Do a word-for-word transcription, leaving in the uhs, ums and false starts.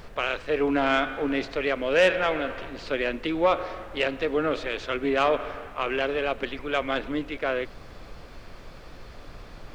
Para hacer una, una historia moderna, una historia antigua, y antes, bueno, se les ha olvidado hablar de la película más mítica de